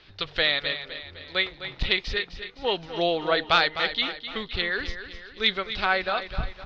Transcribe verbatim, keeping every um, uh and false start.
to fan it. Layton takes it. We'll roll right by Mickey. Who cares? Leave him tied up.